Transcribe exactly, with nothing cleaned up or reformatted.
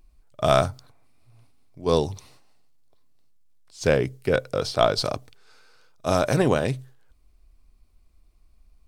uh, will say get a size up. Uh, anyway,